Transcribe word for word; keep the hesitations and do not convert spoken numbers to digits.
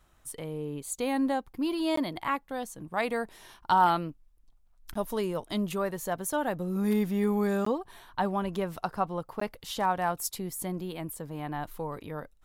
a stand-up comedian and actress and writer. Um, hopefully you'll enjoy this episode. I believe you will. I want to give a couple of quick shout-outs to Cindy and Savannah for your